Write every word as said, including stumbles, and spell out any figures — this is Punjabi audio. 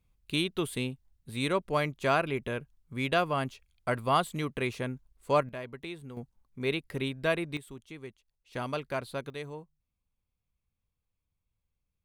ਕੀ ਤੁਸੀਂ ਜ਼ੀਰੋ ਪੁਆਇੰਟ ਚਾਰ litre Vidavance advanced nutrition for diabetes ਨੂੰ ਮੇਰੀ ਖ਼ਰੀਦਦਾਰੀ ਦੀ ਸੂਚੀ ਵਿੱਚ ਸ਼ਾਮਲ ਕਰ ਸਕਦੇ ਹੋ?